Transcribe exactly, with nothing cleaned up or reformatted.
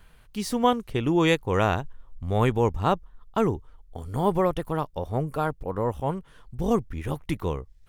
কিছুমান খেলুৱৈয়ে কৰা মইবৰ ভাব আৰু অনবৰতে কৰা অহংকাৰ প্ৰদৰ্শন বৰ বিৰক্তিকৰ